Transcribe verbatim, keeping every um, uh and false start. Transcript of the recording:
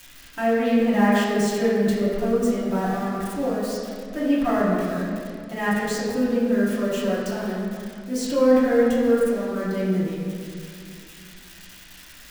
Irene had actually striven to oppose him by armed force, but he pardoned her, and after secluding her for a short time, restored her to her former dignity.